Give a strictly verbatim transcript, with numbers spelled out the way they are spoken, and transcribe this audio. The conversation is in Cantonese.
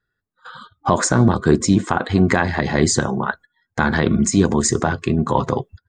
學生話佢知發興街係喺上環，但係唔知有冇小巴經嗰度。